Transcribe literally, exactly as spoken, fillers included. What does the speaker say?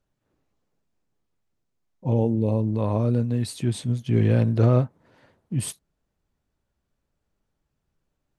Allah Allah, hala ne istiyorsunuz diyor. Yani daha üst